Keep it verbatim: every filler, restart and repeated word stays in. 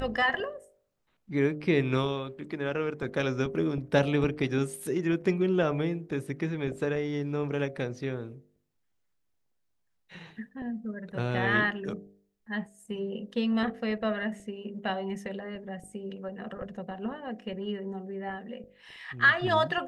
Carlos? Creo que no, creo que no era Roberto Carlos. Debo preguntarle porque yo sé, yo lo tengo en la mente. Sé que se me sale ahí el nombre de la canción. Ajá, Roberto Ay, Carlos. no. Así. ¿Quién más fue para Brasil, para Venezuela de Brasil? Bueno, Roberto Carlos era querido, inolvidable. Hay Ujú. otro